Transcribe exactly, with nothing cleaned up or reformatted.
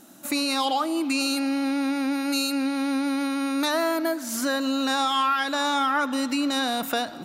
في ريب مما نزلنا على عبدنا فأتوا